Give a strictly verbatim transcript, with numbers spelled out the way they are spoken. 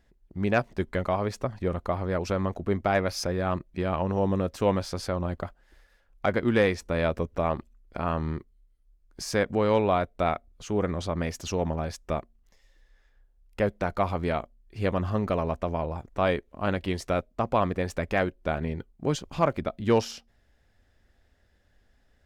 Minä tykkään kahvista, juoda kahvia useamman kupin päivässä ja, ja on huomannut, että Suomessa se on aika, aika yleistä ja tota, äm, se voi olla, että suurin osa meistä suomalaisista käyttää kahvia hieman hankalalla tavalla tai ainakin sitä tapaa, miten sitä käyttää, niin voisi harkita, jos